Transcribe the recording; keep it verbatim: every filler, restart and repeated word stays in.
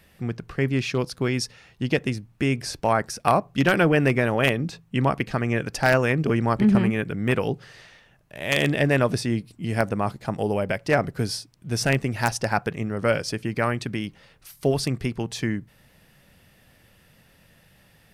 And with the previous short squeeze, you get these big spikes up. You don't know when they're going to end. You might be coming in at the tail end, or you might be mm-hmm. coming in at the middle. And and then obviously you, you have the market come all the way back down, because the same thing has to happen in reverse. If you're going to be forcing people to